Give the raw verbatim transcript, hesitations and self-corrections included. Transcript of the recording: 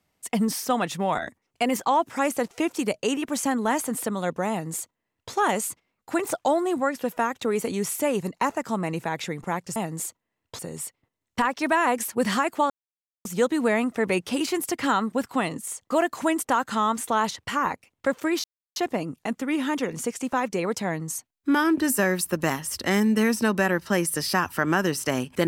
and so much more. And is all priced at fifty to eighty percent less than similar brands. Plus, Quince only works with factories that use safe and ethical manufacturing practices. Pack your bags with high-quality you'll be wearing for vacations to come with Quince. Go to quince.com slash pack for free shipping and three sixty-five day returns. Mom deserves the best, and there's no better place to shop for Mother's Day than